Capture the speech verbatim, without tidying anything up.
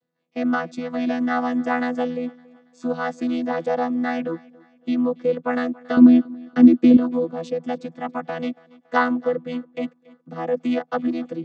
हेमाचे वयल्या नांवान जाणा जाल्ली सुहासिनी राजाराम नायडू ही मुखेलपणान तमिळ आणि तेलुगू भाषेतल्या चित्रपटांनी काम करपी एक भारतीय अभिनेत्री।